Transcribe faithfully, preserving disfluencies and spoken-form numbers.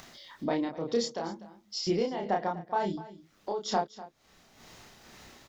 Baina protesta, sirena eta kanpai hotsak